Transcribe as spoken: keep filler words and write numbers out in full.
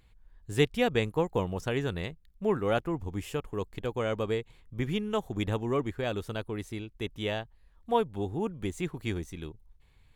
যেতিয়া বেংকৰ কৰ্মচাৰীজনে মোৰ ল'ৰাটোৰ ভৱিষ্যত সুৰক্ষিত কৰাৰ বাবে বিভিন্ন সুবিধাবোৰৰ বিষয়ে আলোচনা কৰিছিল তেতিয়া মই বহুত বেছি সুখী হৈছিলোঁ।